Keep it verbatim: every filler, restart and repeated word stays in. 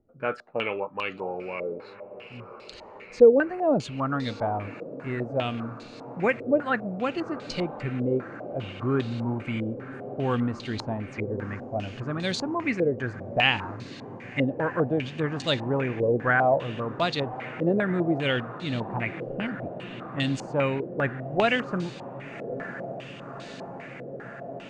that's kind of what my goal was. So one thing I was wondering about is um, what what like what does it take to make a good movie for Mystery Science Theater to make fun of? Because I mean, there's some movies that are just bad, and or, or they're they're just like really lowbrow or low budget, and then there are movies that are you know kind of campy. And so like, what are some